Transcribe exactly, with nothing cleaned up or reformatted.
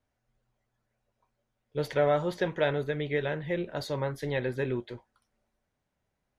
Los trabajos tempranos de Miguel Ángel asoman señales de luto.